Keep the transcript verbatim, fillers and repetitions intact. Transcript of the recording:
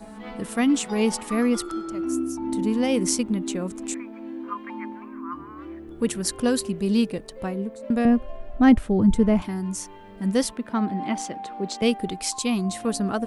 The French raised various pretexts to delay the signature of the treaty, hoping that meanwhile, which was closely beleaguered by Luxembourg, might fall into their hands, and thus become an asset which they could exchange for some other